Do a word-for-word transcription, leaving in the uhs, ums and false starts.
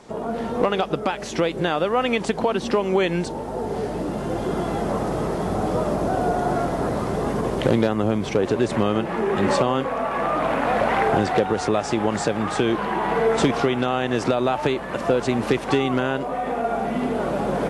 Running up the back straight now. They're running into quite a strong wind. Going down the home straight at this moment in time. There's Gebre Selassie, one seventy-two. two thirty-nine is Lalafi, a thirteen fifteen man.